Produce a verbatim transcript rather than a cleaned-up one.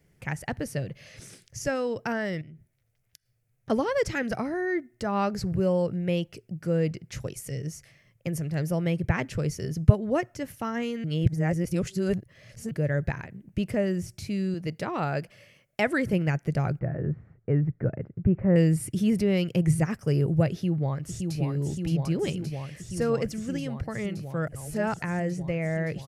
podcast episode. So, um, a lot of the times our dogs will make good choices and sometimes they'll make bad choices. But what defines as good or bad? Because to the dog, everything that the dog does is good because he's doing exactly what he wants he to wants, he be wants, doing. He wants, he so wants, it's really important for us as their